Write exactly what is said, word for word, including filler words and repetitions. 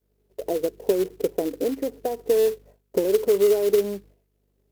as a place to send introspective, political rewriting,